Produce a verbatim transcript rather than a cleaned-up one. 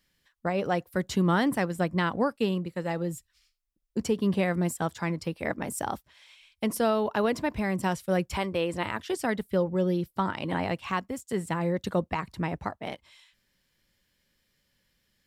right? Like for two months, I was like not working because I was taking care of myself, trying to take care of myself. And so I went to my parents' house for like ten days and I actually started to feel really fine. And I like had this desire to go back to my apartment.